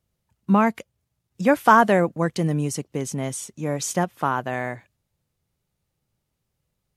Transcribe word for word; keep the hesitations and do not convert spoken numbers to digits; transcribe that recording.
Mark, your father worked in the music business. Your stepfather...